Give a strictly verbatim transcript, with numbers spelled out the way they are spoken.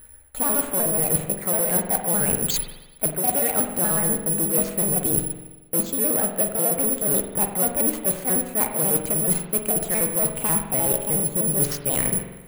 California is the color of the orange, the glitter of dawn, the yosemite, the hue of the Golden Gate that opens the Sunset Way to Mystic Interval Cafe in Hindustan.